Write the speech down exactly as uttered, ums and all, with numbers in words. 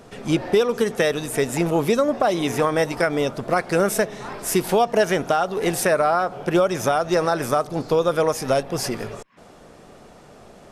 E pelo critério de ser desenvolvida no país e um medicamento para câncer, se for apresentado, ele será priorizado e analisado com toda a velocidade possível.